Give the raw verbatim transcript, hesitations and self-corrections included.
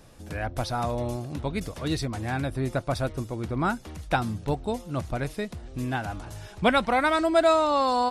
te has pasado un poquito. Oye, si mañana necesitas pasarte un poquito más, tampoco nos parece nada mal. Bueno, programa número